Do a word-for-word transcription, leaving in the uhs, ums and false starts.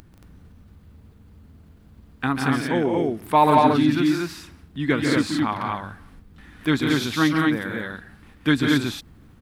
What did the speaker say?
And I'm saying, I'm saying oh, followers, followers of Jesus, Jesus, you got a superpower. There's, there's a strength, strength there. there. There's, there's a